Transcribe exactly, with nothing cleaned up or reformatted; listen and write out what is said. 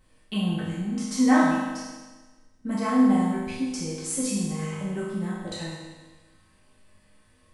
England tonight? Madame Bell repeated, sitting there and looking up at her.